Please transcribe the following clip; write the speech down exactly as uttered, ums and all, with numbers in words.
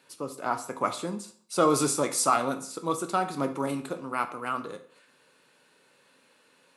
supposed to ask the questions. So it was just like silence most of the time because my brain couldn't wrap around it.